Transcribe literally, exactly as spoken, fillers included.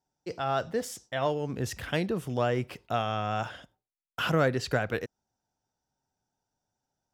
Uh, this album is kind of like, uh how do I describe it?